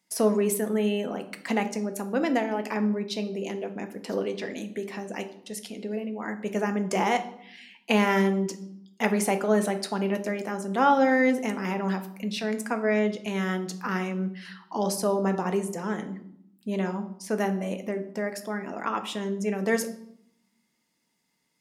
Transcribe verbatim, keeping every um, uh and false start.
so recently, like connecting with some women that are like, I'm reaching the end of my fertility journey because I just can't do it anymore because I'm in debt and every cycle is like twenty to thirty thousand dollars and I don't have insurance coverage and I'm also, my body's done, you know? So then they, they're, they're exploring other options. You know, there's